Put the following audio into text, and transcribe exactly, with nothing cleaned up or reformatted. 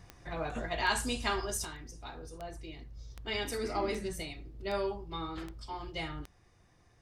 however, had asked me countless times if I was a lesbian. My answer was always the same. No, Mom, calm down.